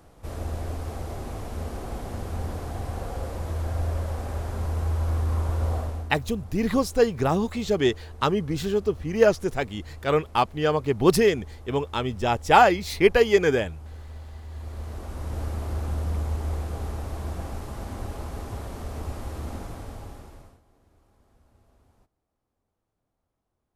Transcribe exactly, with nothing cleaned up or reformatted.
একজন দীর্ঘস্থায়ী গ্রাহক হিসাবে আমি বিশেষত ফিরে আসতে থাকি কারণ আপনি আমাকে বোঝেন এবং আমি যা চাই সেটাই এনে দেন।